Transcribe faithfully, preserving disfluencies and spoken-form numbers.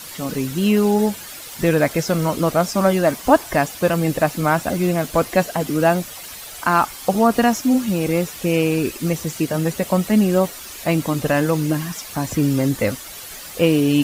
son review. De verdad que eso no, no tan solo ayuda al podcast, pero mientras más ayuden al podcast, ayudan a otras mujeres que necesitan de este contenido a encontrarlo más fácilmente. Eh,